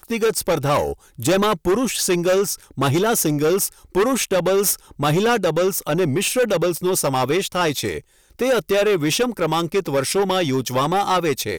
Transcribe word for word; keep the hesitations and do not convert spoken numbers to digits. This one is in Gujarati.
વ્યક્તિગત સ્પર્ધાઓ, જેમાં પુરુષ સિંગલ્સ, મહિલા સિંગલ્સ, પુરુષ ડબલ્સ, મહિલા ડબલ્સ અને મિશ્ર ડબલ્સનો સમાવેશ થાય છે, તે અત્યારે વિષમ ક્રમાંકિત વર્ષોમાં યોજવામાં આવે છે.